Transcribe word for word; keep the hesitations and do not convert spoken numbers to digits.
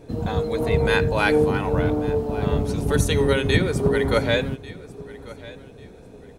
um, with a matte black vinyl wrap. Um, so the first thing we're going to do is we're going to go ahead